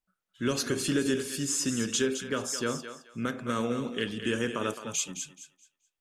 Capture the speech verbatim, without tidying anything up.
Lorsque Philadelphie signe Jeff Garcia, McMahon est libéré par la franchise.